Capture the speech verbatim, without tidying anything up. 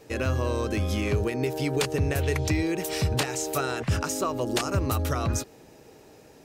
Get a hold of you, and if you with another dude, that's fine. I solve a lot of my problems